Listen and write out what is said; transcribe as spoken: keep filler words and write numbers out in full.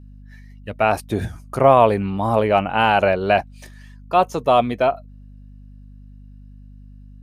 ja päästy Graalin maljan äärelle. Katsotaan, mitä